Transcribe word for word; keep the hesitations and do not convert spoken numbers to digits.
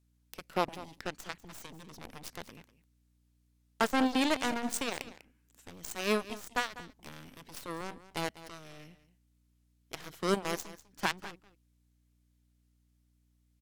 kan komme i kontakt med Senja, hvis man ønsker det. Og så en lille annoncering, for jeg sagde jo i starten af episoden, at øh, jeg havde fået en masse tanker.